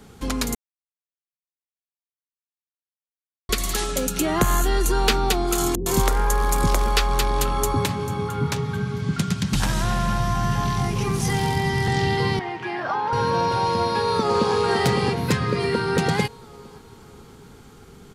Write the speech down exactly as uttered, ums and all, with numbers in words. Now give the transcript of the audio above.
It gathers all